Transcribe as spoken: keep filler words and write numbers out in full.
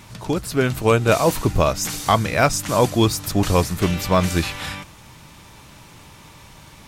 Kurzwellenfreunde, aufgepasst! Am ersten August zweitausendfünfundzwanzig